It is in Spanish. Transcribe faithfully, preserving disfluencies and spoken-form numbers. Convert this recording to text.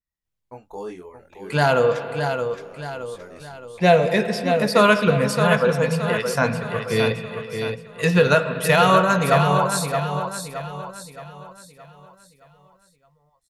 Un código, ¿verdad? Claro, Libremente claro, claro, usar eso. claro, Claro, es, es una- claro. eso ahora que lo mencionas me parece bien interesante, porque es verdad, si ahora, digamos,